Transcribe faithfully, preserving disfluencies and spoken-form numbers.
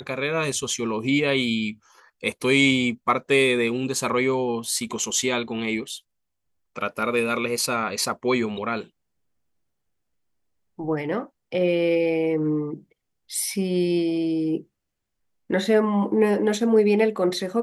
carrera de sociología y estoy parte de un desarrollo psicosocial con ellos, tratar de darles esa, ese apoyo moral. Bueno, em, si no sé, mu- no, no sé muy bien el consejo